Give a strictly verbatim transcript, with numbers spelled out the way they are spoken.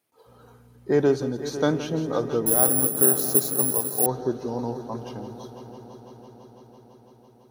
It is an extension of the Rademacher system of orthogonal functions.